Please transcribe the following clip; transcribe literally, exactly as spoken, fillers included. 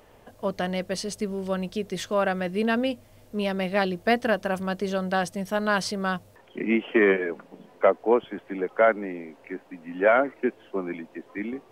όταν έπεσε στη βουβονική της χώρα με δύναμη μια μεγάλη πέτρα, τραυματίζοντάς την θανάσιμα. Είχε κακώσει στη λεκάνη και στην κοιλιά και στη σπονδυλική στήλη.